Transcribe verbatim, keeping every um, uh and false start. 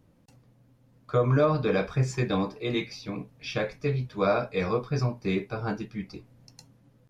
Comme lors de la précédente élection, chaque territoire est représenté par un député.